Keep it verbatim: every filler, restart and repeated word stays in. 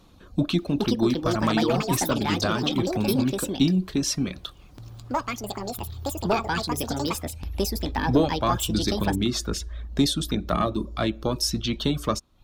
o que contribui para maior estabilidade econômica e crescimento. Boa parte dos economistas tem sustentado a hipótese de que a inflação